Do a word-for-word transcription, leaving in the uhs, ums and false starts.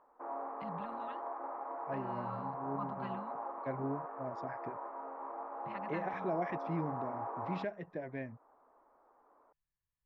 البلو هول ايوه وابو وال- جالوم. والجالهوم، اه صح كده. في حاجة ايه تالتة احلى بقى؟ واحد فيهم بقى؟ وفي شقة تعبان.